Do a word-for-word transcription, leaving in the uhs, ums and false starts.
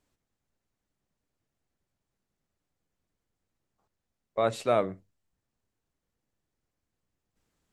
Başla abi.